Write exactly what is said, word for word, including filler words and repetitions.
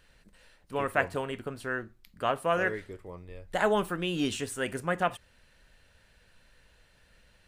The one good where Fat Tony becomes her godfather. Very good one, yeah. That one for me is just like, because my top